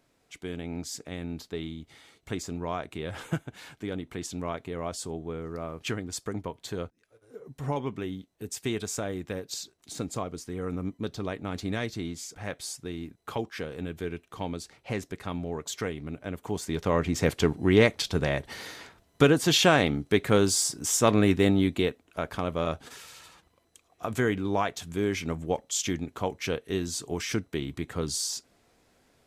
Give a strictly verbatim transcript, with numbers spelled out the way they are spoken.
burnings and the police and riot gear. The only police and riot gear I saw were uh, during the Springbok tour. Probably it's fair to say that since I was there in the mid to late nineteen eighties, perhaps the culture, in inverted commas, has become more extreme. And, and of course the authorities have to react to that. But it's a shame because suddenly then you get a kind of a a very light version of what student culture is or should be, because